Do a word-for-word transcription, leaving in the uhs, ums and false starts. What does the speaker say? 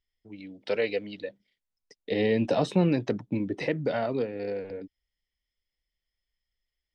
وبطريقة جميلة. آه، انت اصلا انت بت- بتحب آه،